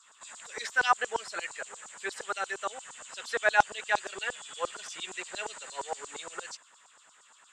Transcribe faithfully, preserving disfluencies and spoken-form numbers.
तो इस तरह आपने बॉल सेलेक्ट करना है। फिर से बता देता हूँ, सबसे पहले आपने क्या करना है, बॉल का सीम देखना है, वो दबा हुआ नहीं होना चाहिए।